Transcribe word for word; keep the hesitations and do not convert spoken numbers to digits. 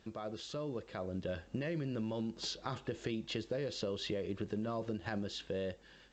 by the solar calendar, naming the months after features they associated with the northern hemisphere